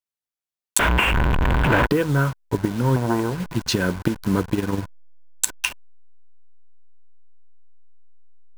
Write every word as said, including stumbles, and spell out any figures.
La dena obino yweyo ijabit mabiro.